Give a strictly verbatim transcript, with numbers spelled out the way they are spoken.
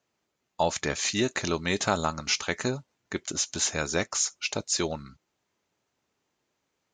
Auf der vier Kilometer langen Strecke gibt es bisher sechs Stationen.